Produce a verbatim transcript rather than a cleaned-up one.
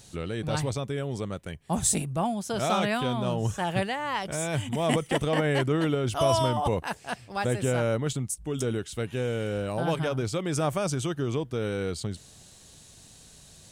Là, là il est ouais. à soixante et onze ce matin. Oh, c'est bon, ça, soixante et onze. Ah, que non. Ça relaxe. hein, moi, en bas de quatre-vingt-deux, là, je pense oh! même pas. ouais, fait c'est que, ça. Euh, moi, je suis une petite poule de luxe. Fait que, euh, on uh-huh. va regarder ça. Mes enfants, c'est sûr qu'eux autres euh, sont...